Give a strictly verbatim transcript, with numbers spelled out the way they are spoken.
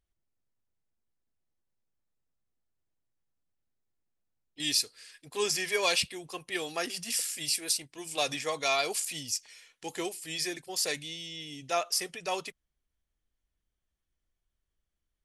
Isso. Inclusive, eu acho que o campeão mais difícil, assim, pro Vlad jogar é o Fizz. Porque o Fizz, ele consegue dar, sempre dar o tipo.